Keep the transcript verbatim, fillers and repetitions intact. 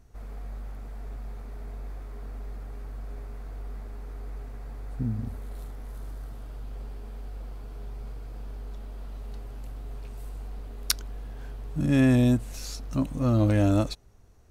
Hmm. It's, oh, oh yeah, that's